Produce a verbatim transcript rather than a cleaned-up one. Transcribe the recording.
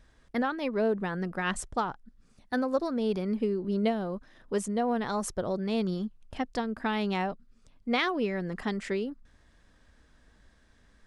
And on they rode round the grass plot. And the little maiden, who, we know, was no one else but old Nanny, kept on crying out, "Now we are in the country."